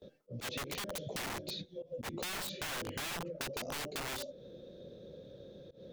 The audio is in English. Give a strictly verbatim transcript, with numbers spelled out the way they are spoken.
But he kept quiet, because he had heard what the alchemist